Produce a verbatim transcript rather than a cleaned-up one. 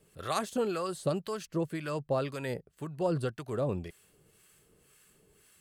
రాష్ట్రంలో సంతోష్ ట్రోఫీలో పాల్గొనే ఫుట్బాల్ జట్టు కూడా ఉంది.